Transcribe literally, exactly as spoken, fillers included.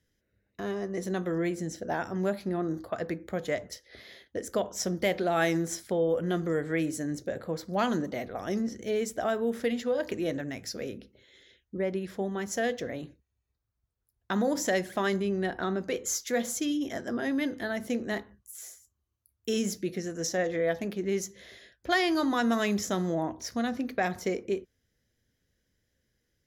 And there's a number of reasons for that. I'm working on quite a big project that's got some deadlines for a number of reasons. But of course, one of the deadlines is that I will finish work at the end of next week, ready for my surgery. I'm also finding that I'm a bit stressy at the moment. And I think that is because of the surgery. I think it is playing on my mind somewhat. When I think about it, it